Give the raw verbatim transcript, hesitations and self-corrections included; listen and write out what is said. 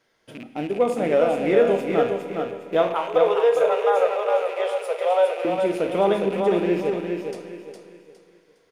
అందుకోసమే గదా! మీరే చూస్తున్నారు. ఎవ్ అందరూ వదిలేసారన్నా రెండో నోటిఫికేషన్ సచివాలయం గురించి సచివాలయం గురించి వదిలేసారు.